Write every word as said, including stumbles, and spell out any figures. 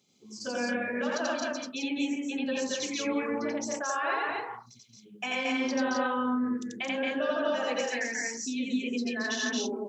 So not only in this industrial textile, and um, and a lot of that experience is international.